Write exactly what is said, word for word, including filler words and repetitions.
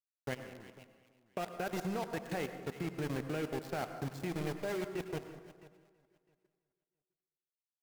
But that is not the case for people in the global south, consuming a very different